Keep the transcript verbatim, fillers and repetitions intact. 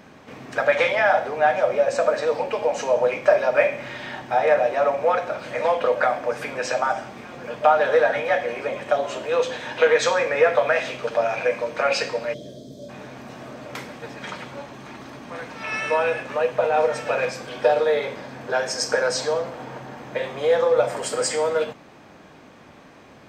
La pequeña de un año había desaparecido junto con su abuelita y la ven, a ella la hallaron muerta en otro campo el fin de semana. El padre de la niña, que vive en Estados Unidos, regresó de inmediato a México para reencontrarse con ella. No hay, no hay palabras para explicarle la desesperación, el miedo, la frustración, el...